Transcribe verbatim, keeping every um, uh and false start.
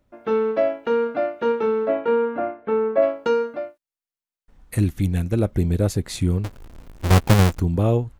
El final de la primera sección va con el tumbado